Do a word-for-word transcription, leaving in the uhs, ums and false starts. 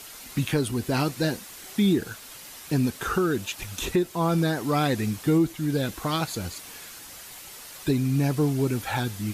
Because without that fear and the courage to get on that ride and go through that process, they never would have had the